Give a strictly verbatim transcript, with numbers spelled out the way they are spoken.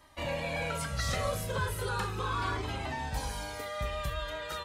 Чувства словами.